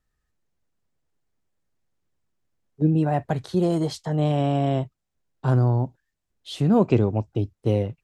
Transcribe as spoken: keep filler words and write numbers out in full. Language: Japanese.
海はやっぱり綺麗でしたね。あの、シュノーケルを持って行って、